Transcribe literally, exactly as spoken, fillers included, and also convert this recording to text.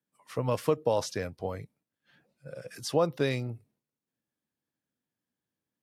from a football standpoint, uh, it's one thing